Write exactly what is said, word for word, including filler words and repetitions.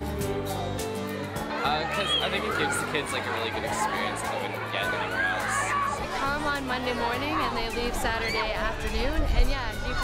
Because uh, I think it gives the kids like a really good experience that they wouldn't get anywhere else. They come on Monday morning and they leave Saturday afternoon, and yeah, you